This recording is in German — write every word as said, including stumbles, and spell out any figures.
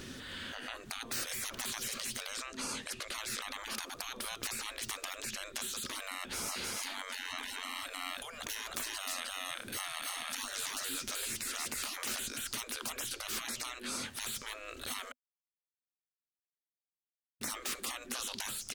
Und dort, ich habe das jetzt nicht gelesen, ich bin kein Fan der Macht, aber dort wird wahrscheinlich dann dran stehen, dass es eine, eine, eine unartige, also das ist vielleicht das ist, konntest du dir vorstellen, was man ähm, kämpfen könnte, sodass